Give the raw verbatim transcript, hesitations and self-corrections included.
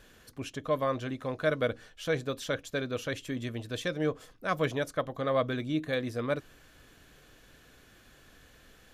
z Puszczykowa Angeliką Kerber sześć do trzech, cztery do sześciu i dziewięć do siedmiu, a Woźniacka pokonała Belgijkę Elizę Mertens